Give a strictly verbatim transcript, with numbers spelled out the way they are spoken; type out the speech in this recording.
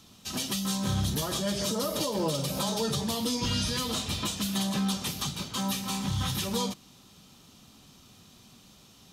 Rock that surfboard. All the way from Mamou, Louisiana.